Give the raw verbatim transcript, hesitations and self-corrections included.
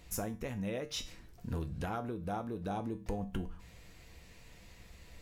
a internet no w w w ponto